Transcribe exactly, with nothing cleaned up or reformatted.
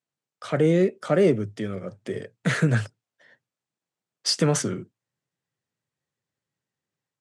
カレーカレー部っていうのがあって、なん知ってます？